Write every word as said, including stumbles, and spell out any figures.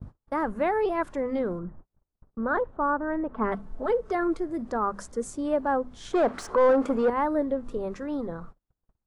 That very afternoon, my father and the cat went down to the docks to see about ships going to the island of Tangerina.